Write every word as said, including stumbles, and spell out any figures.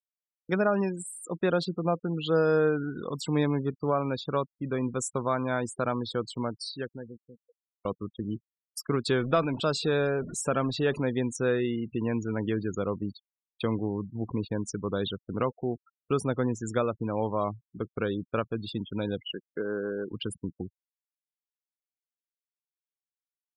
Generalnie opiera się to na tym, że otrzymujemy wirtualne środki do inwestowania i staramy się otrzymać jak najwięcej zwrotu, czyli w skrócie w danym czasie staramy się jak najwięcej pieniędzy na giełdzie zarobić w ciągu dwóch miesięcy bodajże w tym roku, plus na koniec jest gala finałowa, do której trafia dziesięciu najlepszych yy, uczestników.